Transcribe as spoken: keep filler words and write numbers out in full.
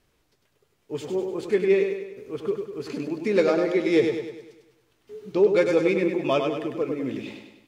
उसको उसके लिए उसको उसकी मूर्ति लगाने के लिए दो गज जमीन इनको माल रोड के ऊपर नहीं मिली।